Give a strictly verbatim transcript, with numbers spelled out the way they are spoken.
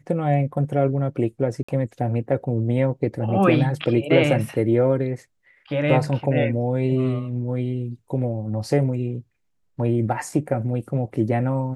no he encontrado alguna película así que me transmita como miedo que transmitían Uy, las películas ¿quieres? anteriores. Todas ¿Quieres? son como ¿Quieres? muy, Mm, muy, como, no sé, muy, muy básicas, muy como que ya no,